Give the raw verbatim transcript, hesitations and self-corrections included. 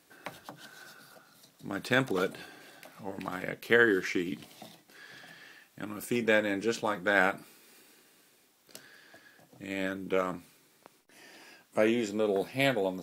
my template or my uh, carrier sheet. I'm going to feed that in just like that, and um, if I use a little handle on the